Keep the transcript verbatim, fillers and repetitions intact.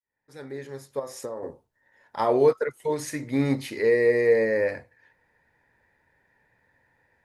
A mesma situação. A outra foi o seguinte, é,